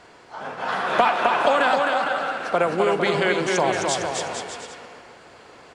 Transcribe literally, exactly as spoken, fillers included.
But, but, order, order, but it will be heard in silence.